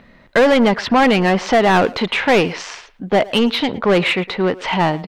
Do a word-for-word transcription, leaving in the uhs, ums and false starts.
Early next morning I set out to trace the ancient glacier to its head.